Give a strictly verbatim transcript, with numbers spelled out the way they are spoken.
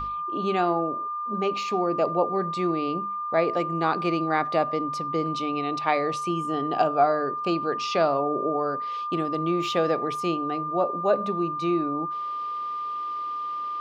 you know, make sure that what we're doing, right, like not getting wrapped up into binging an entire season of our favorite show or, you know, the new show that we're seeing. Like, what, what do we do